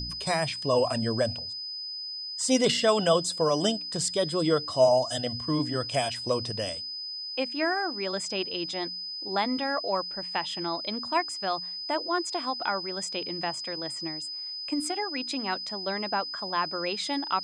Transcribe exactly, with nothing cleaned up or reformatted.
cash flow on your rentals. See the show notes for a link to schedule your call and improve your cash flow today. If you're a real estate agent, lender, or professional in Clarksville that wants to help our real estate investor listeners, consider reaching out to learn about collaboration opportunities.